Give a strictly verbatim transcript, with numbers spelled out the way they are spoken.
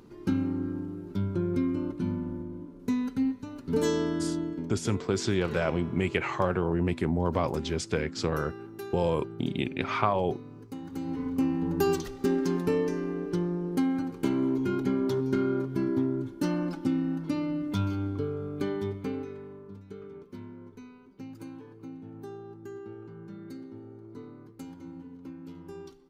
The simplicity of that, we make it harder, or we make it more about logistics, or, well, how